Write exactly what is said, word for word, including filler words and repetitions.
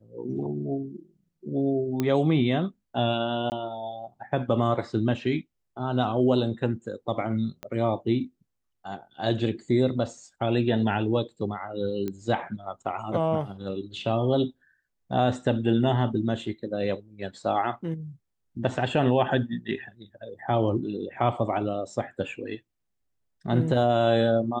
و- ويوميا آه، أحب أمارس المشي. أنا أولا كنت طبعا رياضي، آه، أجري كثير، بس حاليا مع الوقت ومع الزحمة تعرف مع اه. المشاغل، آه، استبدلناها بالمشي كذا يوميا ساعة، مم. بس عشان الواحد يح- يحاول يحافظ على صحته شوي. أنت مم. آه، ما